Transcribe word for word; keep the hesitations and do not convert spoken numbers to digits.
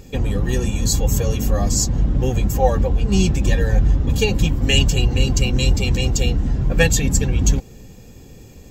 Going to be a really useful filly for us moving forward, but we need to get her. We can't keep maintain, maintain, maintain, maintain. Eventually, it's going to be too